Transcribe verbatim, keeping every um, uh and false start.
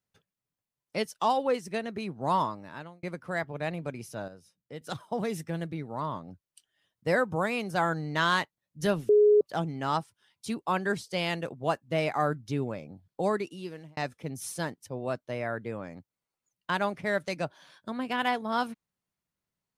It's always going to be wrong. I don't give a crap what anybody says. It's always going to be wrong. Their brains are not developed enough to understand what they are doing or to even have consent to what they are doing. I don't care if they go, oh my God, I love